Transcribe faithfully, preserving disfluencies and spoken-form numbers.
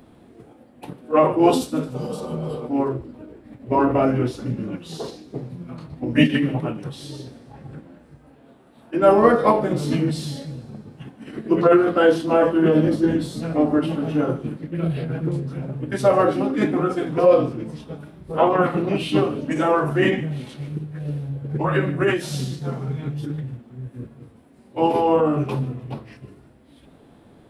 for a cause that goes for our values and beliefs, obeying others. In our work often seems to prioritize materialism over spirituality. It is our duty to rekindle our connection with our faith, or embrace, or